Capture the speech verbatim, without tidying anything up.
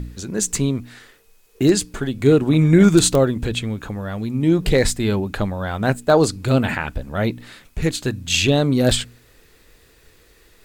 And this team is pretty good. We knew the starting pitching would come around. We knew Castillo would come around. That's, that was going to happen, right? Pitched a gem yesterday.